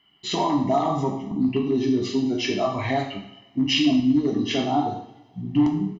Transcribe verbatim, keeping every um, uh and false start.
só andava em todas as direções, atirava reto, não tinha mira, não tinha nada, do